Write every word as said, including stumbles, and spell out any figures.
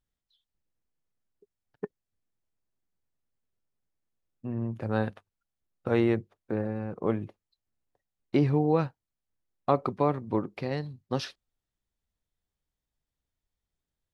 مم. تمام. طيب آه، قول لي، ايه هو اكبر بركان نشط؟